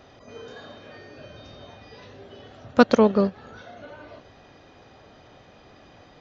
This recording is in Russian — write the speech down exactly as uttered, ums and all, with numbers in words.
потрогал